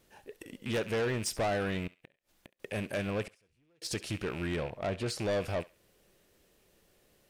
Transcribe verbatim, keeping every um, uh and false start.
yet very inspiring. And, and like I said, he likes to keep it real. I just love how